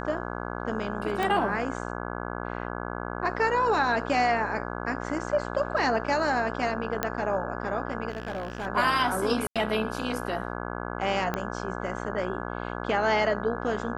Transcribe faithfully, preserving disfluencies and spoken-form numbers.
Também não que vejo Carol? mais. A Carol, a, que é. A, a, você, você estudou com ela, aquela que era amiga da Carol. A Carol que é amiga da Carol, sabe? Ah, a, a sim, sim, a dentista. É, a dentista, essa daí. Que ela era dupla junto